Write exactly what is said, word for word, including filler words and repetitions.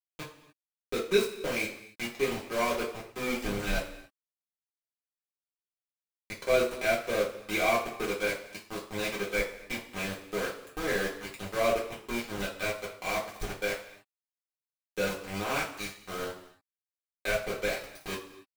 At this point, you can draw the conclusion that because f of the opposite of x equals negative x cubed minus four x squared, you can draw the conclusion that f of opposite of x does not equal f of x. It